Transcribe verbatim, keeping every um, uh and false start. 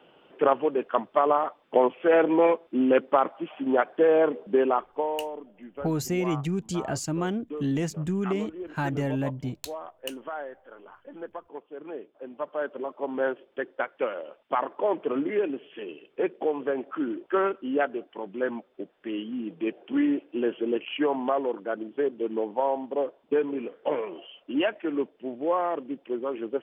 travaux de Kampala concernent les parties signataires de l'accord du vingt-trois Hosere juuti asaman lesdule hader ladde. Elle va être là. Elle n'est pas concernée. Elle ne va pas être là comme un spectateur. Par contre, l'U N C est convaincu qu'il y a des problèmes au pays depuis les élections mal organisées de novembre deux mille onze. Il n'y a que le pouvoir du président Joseph